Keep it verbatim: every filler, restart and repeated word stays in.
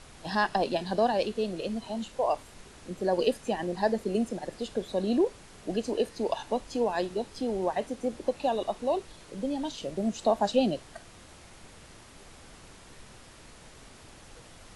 ها يعني هادوّر على إيه تاني؟ لإن الحياة مش بتُقف، أنتِ لو وقفتِ عن الهدف اللي أنتِ ما عرفتيش توصلي له، وجيتِ وقفتِ وأحبطتِ وعيّطتِ وقعدتِ تب تبكي على الأطلال، الدنيا ماشية، الدنيا مش هتقف عشانِك.